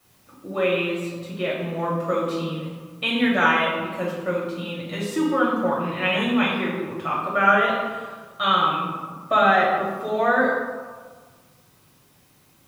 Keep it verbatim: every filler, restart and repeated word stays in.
ways to get more protein in your diet, because protein is super important, and I know you might hear people talk about it, um, but before